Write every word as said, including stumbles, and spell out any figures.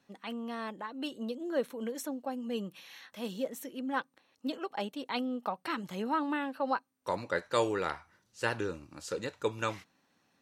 Anh đã bị những người phụ nữ xung quanh mình thể hiện sự im lặng. Những lúc ấy thì anh có cảm thấy hoang mang không ạ? Có một cái câu là ra đường sợ nhất công nông.